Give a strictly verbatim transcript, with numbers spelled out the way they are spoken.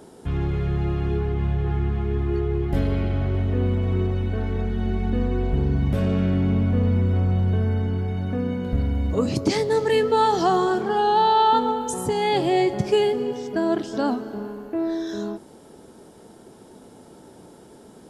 Үйтэй намрын мохороо сэтгэл дорлоо